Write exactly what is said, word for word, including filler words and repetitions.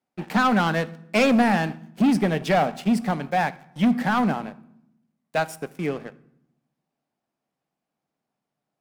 count on it. Amen. He's going to judge. He's coming back. You count on it. That's the feel here.